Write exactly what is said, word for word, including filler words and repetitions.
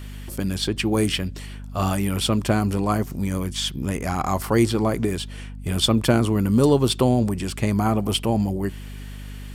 in a situation. Uh, you know, sometimes in life, you know, it's, I'll phrase it like this. You know, sometimes we're in the middle of a storm. We just came out of a storm, or we're